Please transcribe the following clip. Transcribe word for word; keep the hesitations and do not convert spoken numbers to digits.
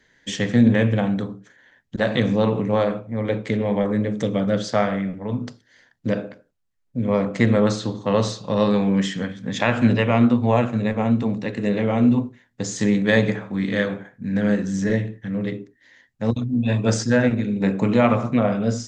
مش شايفين العيب اللي عندهم. لا، يفضلوا اللي هو يقول لك كلمة وبعدين يفضل بعدها بساعة يرد. لا، اللي هو كلمة بس وخلاص. اه هو مش مش عارف إن اللعيبة عنده، هو عارف إن اللعيبة عنده، متأكد إن اللعيبة عنده، بس بيباجح ويقاوح. إنما إزاي هنقول إيه؟ يلا، بس لا، الكلية عرفتنا على ناس